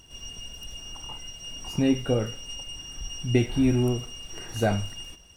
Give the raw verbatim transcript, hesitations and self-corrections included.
snake curd, Bekiru Zam.